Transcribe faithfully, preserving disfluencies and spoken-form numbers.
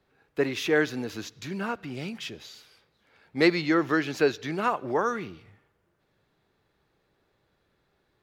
that he shares in this is, do not be anxious. Maybe your version says, do not worry.